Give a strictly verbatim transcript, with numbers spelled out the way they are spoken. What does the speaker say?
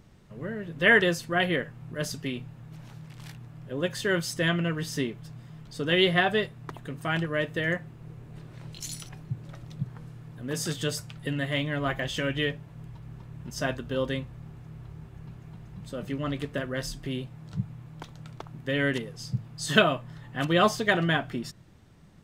Where? There it is, right here. Recipe. Elixir of stamina received. So there you have it. You can find it right there. And this is just in the hangar like I showed you. Inside the building. So if you want to get that recipe, there it is. So, and we also got a map piece.